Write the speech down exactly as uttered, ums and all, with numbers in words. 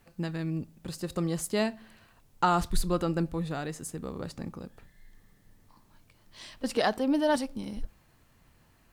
nevím, prostě v tom městě a způsobil tam ten požár, jestli si bavuješ ten klip. Počkej, a ty mi teda řekni,